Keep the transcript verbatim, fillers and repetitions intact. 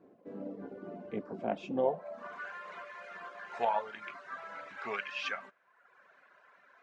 a professional, quality, good show.